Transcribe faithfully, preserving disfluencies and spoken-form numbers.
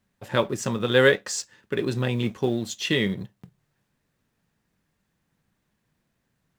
helped with some of the lyrics, but it was mainly Paul's tune.